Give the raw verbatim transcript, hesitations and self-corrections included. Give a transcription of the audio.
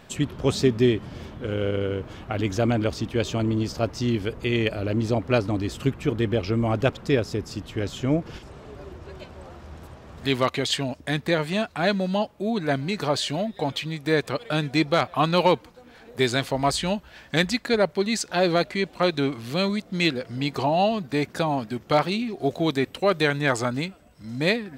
Suite procéder euh, à l'examen de leur situation administrative et à la mise en place dans des structures d'hébergement adaptées à cette situation. L'évacuation intervient à un moment où la migration continue d'être un débat en Europe. Des informations indiquent que la police a évacué près de vingt-huit mille migrants des camps de Paris au cours des trois dernières années, mais